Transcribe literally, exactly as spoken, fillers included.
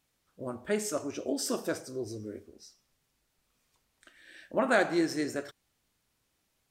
or on Pesach, which are also festivals of miracles. And one of the ideas is that